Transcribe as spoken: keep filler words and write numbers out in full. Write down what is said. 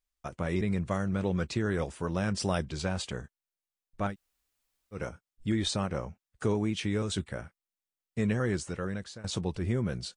By eating environmental material for landslide disaster. By Oda, Yuusato, Koichi Osuka. In areas that are inaccessible to humans,